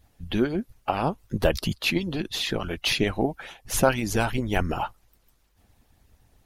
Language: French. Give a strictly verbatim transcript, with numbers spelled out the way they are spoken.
de à d'altitude sur le Cerro Sarisariñama.